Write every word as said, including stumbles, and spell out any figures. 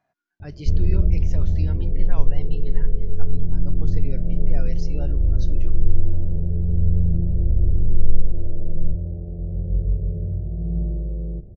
Allí estudió exhaustivamente la obra de Miguel Ángel, afirmando posteriormente haber sido alumno suyo.